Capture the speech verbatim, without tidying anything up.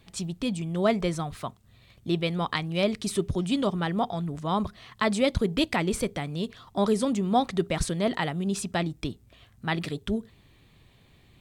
Activité du Noël des enfants. L'événement annuel, qui se produit normalement en novembre, a dû être décalé cette année en raison du manque de personnel à la municipalité. Malgré tout,